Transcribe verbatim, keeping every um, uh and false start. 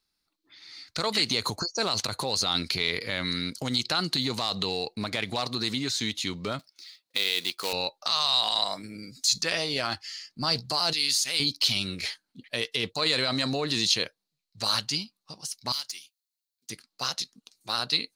Però vedi, ecco, questa è l'altra cosa anche. ehm, ogni tanto io vado, magari guardo dei video su YouTube e dico, ah, today uh, my body is aching. E, e poi arriva mia moglie e dice, body? What was body? Dico, body? Body?